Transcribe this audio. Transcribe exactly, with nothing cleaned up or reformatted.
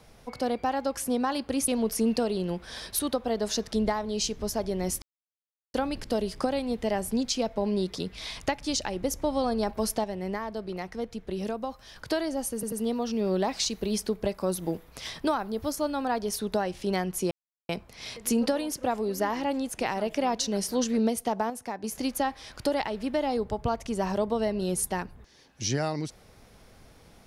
ktoré paradoxne mali prísť jemu cintorínu. Sú to predovšetkým dávnejšie posadené stromy, ktorých korene teraz ničia pomníky. Taktiež aj bez povolenia postavené nádoby na kvety pri hroboch, ktoré zase znemožňujú ľahší prístup pre kozbu. No a v neposlednom rade sú to aj financie. Cintorín spravujú záhradnícke a rekreačné služby mesta Banská Bystrica, ktoré aj vyberajú poplatky za hrobové miesta. Žiaľ,